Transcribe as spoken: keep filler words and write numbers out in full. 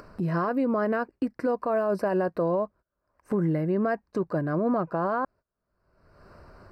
ह्या विमानाक इतलो कळाव जाला तो, फुडलें विमान चुकना मूं म्हाका?